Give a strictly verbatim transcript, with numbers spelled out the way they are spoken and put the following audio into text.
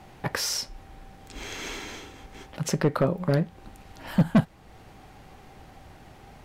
X. That's a good quote, right?